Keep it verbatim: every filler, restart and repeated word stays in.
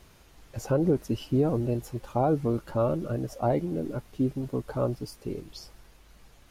Es handelt sich hier um den Zentralvulkan eines eigenen aktiven Vulkansystems.